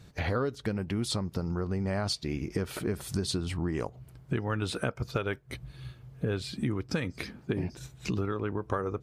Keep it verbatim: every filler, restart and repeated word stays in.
Herod's going to do something really nasty if if this is real. They weren't as apathetic as you would think. They literally were part of the